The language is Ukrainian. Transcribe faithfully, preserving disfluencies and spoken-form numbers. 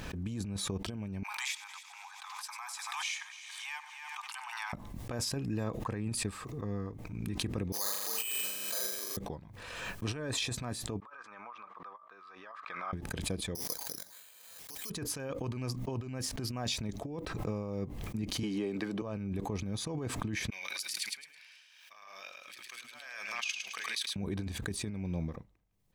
бізнесу, отримання медичної допомоги та вакцинації тощо є дотримання ПЕСЕЛь для українців, які перебувають в Польщі та закону. Вже з шістнадцятого березня можна подавати заявки на відкриття цього ПЕСЕЛя. По суті, це одинадцятизначний код, який є індивідуальним для кожної особи, включно з дітьми, відповідає нашому українському ідентифікаційному номеру.